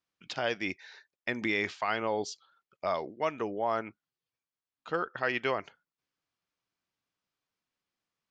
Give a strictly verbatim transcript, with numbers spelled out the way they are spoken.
tied the N B A Finals uh, one to one. Kurt, how you doing?